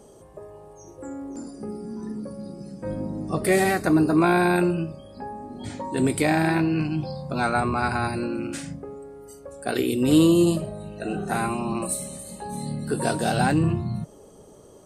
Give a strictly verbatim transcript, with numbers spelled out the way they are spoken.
Oke teman-teman, demikian pengalaman kali ini tentang kegagalan